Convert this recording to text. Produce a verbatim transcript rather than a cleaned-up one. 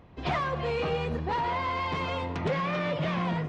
Help me in the pain. Yeah, yeah.